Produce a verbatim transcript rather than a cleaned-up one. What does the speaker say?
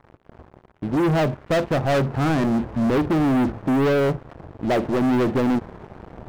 we had such a hard time making you feel like when you were gaining